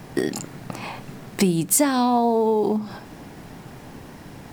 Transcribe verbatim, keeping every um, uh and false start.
比较